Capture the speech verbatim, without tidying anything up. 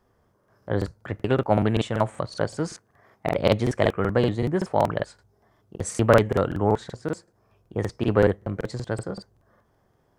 There is a critical combination of stresses and edges calculated by using these formulas. S C by the load stresses, S T by the temperature stresses,